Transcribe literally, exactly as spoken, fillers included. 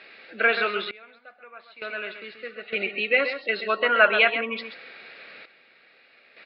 Resolucions d'aprovació de les llistes definitives es voten la via administrativa.